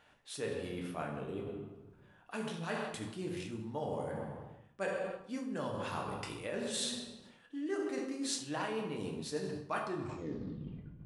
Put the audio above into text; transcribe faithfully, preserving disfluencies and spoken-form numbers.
said he finally. "I'd like to give you more, but you know how it is. Look at these linings and buttonholes.